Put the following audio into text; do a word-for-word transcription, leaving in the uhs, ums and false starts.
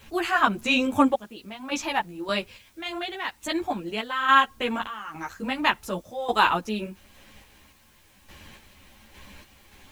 กูถามจริงคนปกติแม่งไม่ใช่แบบนี้เว้ยแม่งไม่ได้แบบเส้นผมเลียราดเต็มอ่างอ่ะคือแม่งแบบโสโครกอ่ะเอาจริง